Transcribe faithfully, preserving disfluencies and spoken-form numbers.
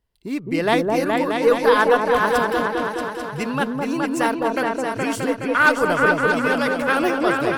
यी बेलायतीहरुको एउटा आदत थाहा छ, दिनमा तीन चार पटक रिसले आगो नभई यिनीहरुलाई खानै पर्छ।